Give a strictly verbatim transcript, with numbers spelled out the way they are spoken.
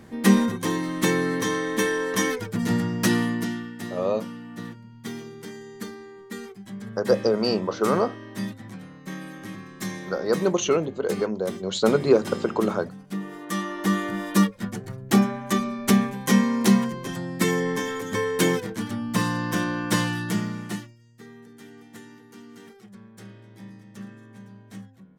آه. أداء مين، برشلونة؟ لأ يا ابني برشلونة دي فرقة جامدة يا ابني، والسنة دي هتقفّل كل حاجة.